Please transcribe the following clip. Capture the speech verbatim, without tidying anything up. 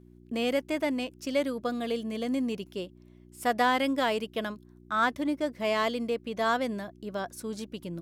നേരത്തെതന്നെ ചില രൂപങ്ങളിൽ നിലനിന്നിരിക്കെ, സദാരംഗ് ആയിരിക്കണം ആധുനിക ഖയാലിന്റെ പിതാവെന്ന് ഇവ സൂചിപ്പിക്കുന്നു.